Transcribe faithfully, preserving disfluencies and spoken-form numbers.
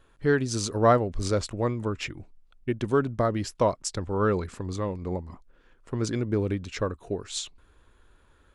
Herodes' arrival possessed one virtue. It diverted Bobby's thoughts temporarily from his own dilemma, from his inability to chart a course.